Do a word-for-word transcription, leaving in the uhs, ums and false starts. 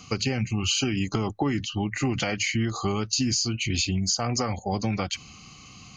的建筑是一个贵族住宅区和祭司举行丧葬活动的。